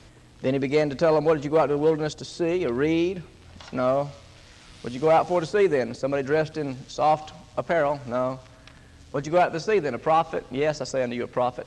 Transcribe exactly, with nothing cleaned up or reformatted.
Then he began to tell them, what did you go out to the wilderness to see? A reed? No. What did you go out for to see then? Somebody dressed in soft apparel? No. What did you go out to see then? A prophet? Yes, I say unto you a prophet.